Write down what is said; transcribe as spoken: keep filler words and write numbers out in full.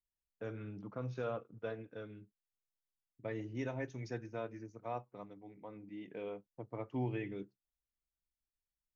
Ähm, du kannst ja dein, ähm, bei jeder Heizung ist ja dieser, dieses Rad dran, wo man die äh, Temperatur regelt.